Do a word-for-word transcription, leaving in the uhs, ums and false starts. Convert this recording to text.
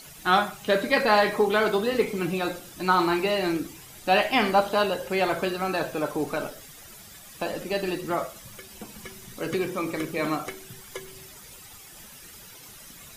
Ja, jag tycker att det här är coolare och då blir det liksom en helt en annan grej. Det här är enda stället på hela skivan där jag spelar korskälla. Jag tycker att det är lite bra. Och jag tycker det funkar med temat.